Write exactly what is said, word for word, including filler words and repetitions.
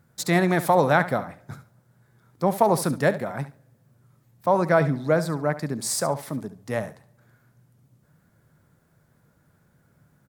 Standing man, follow that guy. Don't follow some dead guy. Follow the guy who resurrected himself from the dead.